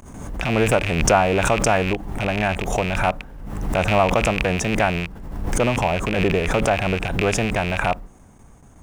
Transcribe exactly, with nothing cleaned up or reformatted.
ทางบริษัทเห็นใจและเข้าใจลูกพนักงานทุกคนนะครับแต่ทางเราก็จำเป็นเช่นกันก็ต้องขอให้คุณอดิเรกเข้าใจทางบริษัทด้วยเช่นกันนะครับ